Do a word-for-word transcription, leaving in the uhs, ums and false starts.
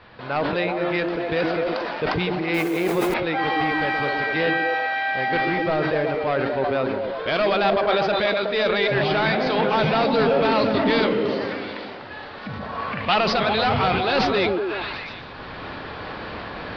Now playing against the best of the P B A, able to play good defense once again. A good rebound there on the part of Pobelio. Pero wala pa pala sa penalty, Rainer shines, so another foul to give. Para sa kanila, Arlesnik.